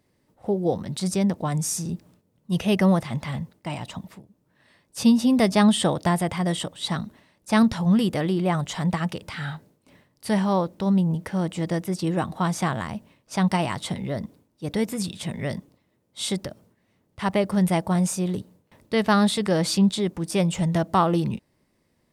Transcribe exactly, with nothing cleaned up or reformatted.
或我们之间的关系，你可以跟我谈谈。盖亚重复，轻轻地将手搭在他的手上，将同理的力量传达给他。最后多米尼克觉得自己软化下来，向盖亚承认，也对自己承认，是的，他被困在关系里，对方是个心智不健全的暴力女。